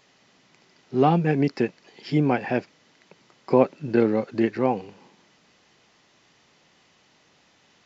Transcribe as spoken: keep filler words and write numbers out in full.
Lam admitted he might have got the date wrong